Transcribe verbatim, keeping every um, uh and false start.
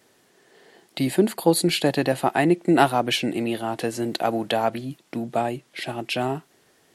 Die fünf großen Städte der Vereinigten Arabischen Emirate sind Abu Dhabi, Dubai, Schardscha